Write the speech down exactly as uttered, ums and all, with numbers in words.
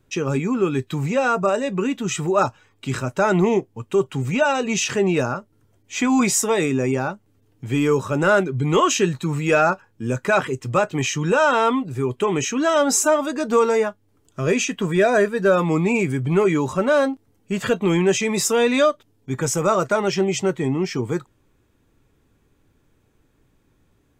אשר היו לו לטוביה בעלי ברית ושבועה, כי חתן הוא אותו טוביה לשכניה, שהוא ישראל היה, ויוחנן בנו של טוביה לקח את בת משולם, ואותו משולם שר וגדול היה. הרי שטוביה העבד העמוני ובנו יוחנן התחתנו עם נשים ישראליות, וכסבר התנא של משנתנו שעובד